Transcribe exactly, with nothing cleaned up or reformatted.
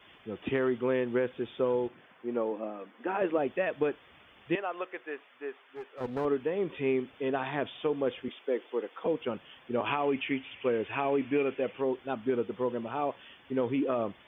You know, Terry Glenn, rest his soul. You know, uh, guys like that. But then I look at this this this uh, Notre Dame team, and I have so much respect for the coach on, you know, how he treats his players, how he built up that pro, not built up the program, but how, you know, he um,